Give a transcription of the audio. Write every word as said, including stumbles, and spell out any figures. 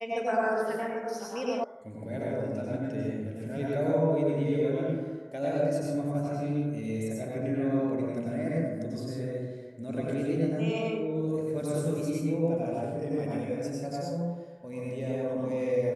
Perfecto para poder sacar con tus amigos. Concuerdo totalmente. Al fin y al cabo, hoy en día igual, cada vez se hace más fácil eh, sacar dinero por internet, entonces no requiere tanto esfuerzo físico para la gente mayor en ese caso. Hoy en día uno puede